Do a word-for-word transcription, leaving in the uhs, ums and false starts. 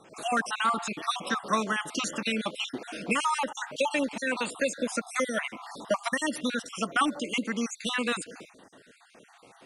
arts and arts and culture programs, just to name a few. Now, after getting Canada's fiscal securing, the finance minister is about to introduce Canada's